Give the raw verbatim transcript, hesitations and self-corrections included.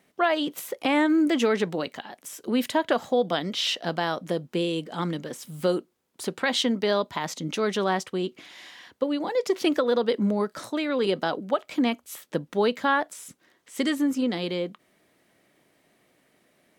rights and the Georgia boycotts. We've talked a whole bunch about the big omnibus vote suppression bill passed in Georgia last week, but we wanted to think a little bit more clearly about what connects the boycotts, Citizens United,